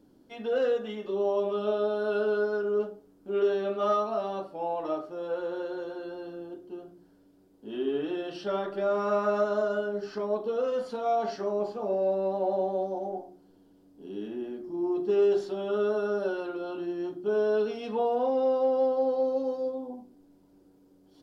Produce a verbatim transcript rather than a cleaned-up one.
Des drômes, les marins font la fête, et chacun chante sa chanson. Écoutez celle du Périvon.